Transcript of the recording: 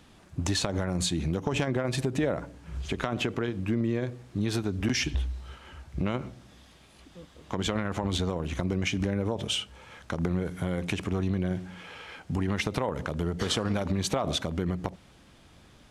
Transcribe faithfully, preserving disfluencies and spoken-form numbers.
disa garanci. Ndërkohë që janë garancitë të tjera, që kanë që prej dy mijë e njëzet e dyshit në Komisionin e Reformës Zgjedhore, që kanë bërë me shitblerjen e votës, ka të bërë me keqpërdorimin e burimeve shtetërore, ka të bërë me presionin e administratës, ka të bërë me